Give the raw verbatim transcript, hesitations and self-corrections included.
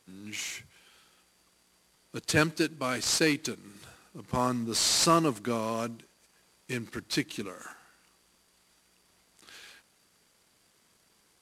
attempted by Satan upon the Son of God in particular.